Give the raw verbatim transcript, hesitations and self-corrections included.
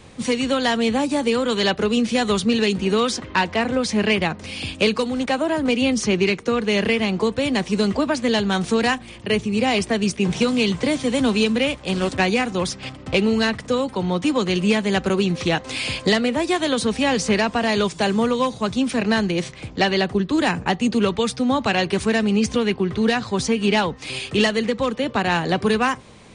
Cedido la medalla de oro de la provincia dos mil veintidós a Carlos Herrera. El comunicador almeriense, director de Herrera en COPE, nacido en Cuevas de la Almanzora, recibirá esta distinción el trece de noviembre en Los Gallardos, en un acto con motivo del Día de la Provincia. La medalla de lo social será para el oftalmólogo Joaquín Fernández, la de la cultura, a título póstumo, para el que fuera ministro de Cultura José Guirao, y la del deporte para la prueba